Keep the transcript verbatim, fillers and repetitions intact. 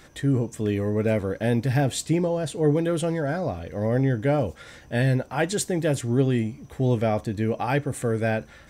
two hopefully or whatever, and to have SteamOS or Windows on your Ally or on your Go. And I just think that's really cool of Valve to do. I prefer that.